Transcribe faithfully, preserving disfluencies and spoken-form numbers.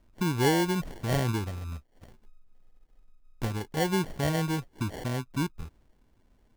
He rolled and sanded on it, but at every sander he sank deeper.